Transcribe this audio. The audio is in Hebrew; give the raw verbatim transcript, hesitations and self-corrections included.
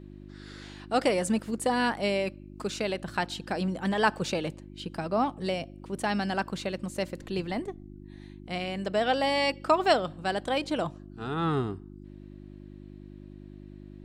אוקיי, אז מקבוצה כושלת אחת, עם הנהלה כושלת, שיקגו, לקבוצה עם הנהלה כושלת נוספת, קליבלנד. נדבר על קורבר ועל הטרייד שלו. אה.